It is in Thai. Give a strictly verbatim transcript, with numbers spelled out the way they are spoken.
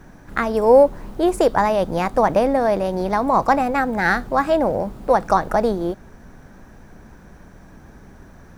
อายุยี่สิบอะไรอย่างเงี้ยตรวจได้เลยอะไรอย่างนี้แล้วหมอก็แนะนำนะว่าให้หนูตรวจก่อนก็ดี